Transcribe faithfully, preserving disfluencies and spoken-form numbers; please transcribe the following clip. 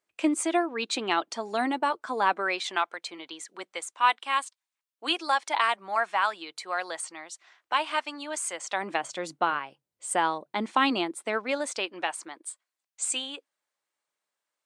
Consider reaching out to learn about collaboration opportunities with this podcast. We'd love to add more value to our listeners by having you assist our investors buy, sell, and finance their real estate investments. See